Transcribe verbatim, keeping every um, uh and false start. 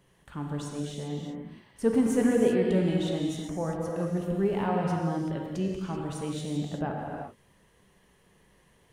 conversation. So consider that your donation supports over three hours a month of deep conversation about